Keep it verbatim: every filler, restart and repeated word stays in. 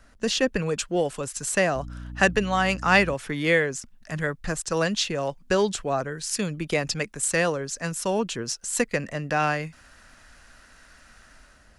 The ship in which Wolfe was to sail had been lying idle for years, and her pestilential bilge water soon began to make the sailors and soldiers sicken and die.